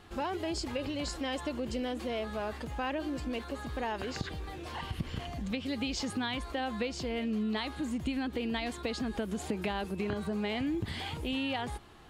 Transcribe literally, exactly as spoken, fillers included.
Това беше две хиляди и шестнадесета година за Ева. Каква равносметка си правиш? две хиляди и шестнадесета беше най-позитивната и най-успешната до сега година за мен и аз